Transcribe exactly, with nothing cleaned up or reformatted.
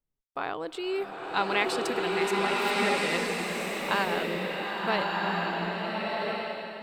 biology, um, when I actually took it in high school, I hated it. Um, but